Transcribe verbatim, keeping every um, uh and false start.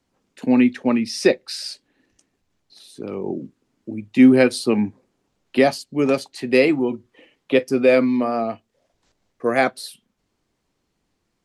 twenty twenty-six. So we do have some guests with us today. We'll get to them uh, perhaps